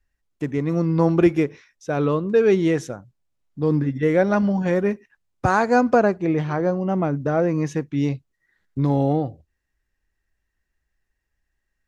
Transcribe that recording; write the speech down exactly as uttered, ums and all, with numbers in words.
que tienen un nombre y que salón de belleza, donde llegan las mujeres, pagan para que les hagan una maldad en ese pie. No,